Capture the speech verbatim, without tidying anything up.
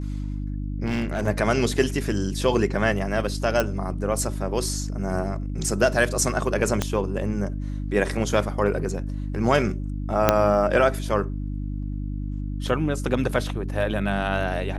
مم، انا كمان مشكلتي في الشغل كمان، يعني انا بشتغل مع الدراسه، فبص انا مصدقت عرفت اصلا اخد اجازه من الشغل لان بيرخموا شويه في حوار الاجازات. المهم، آه ايه رايك في شرم؟ شرم يا اسطى جامده فشخ، بيتهيألي انا يعني